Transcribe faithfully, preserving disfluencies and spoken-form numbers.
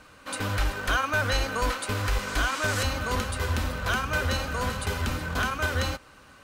I'm a rainbow too. I'm a rainbow too. I'm a rainbow too. I'm a rainbow.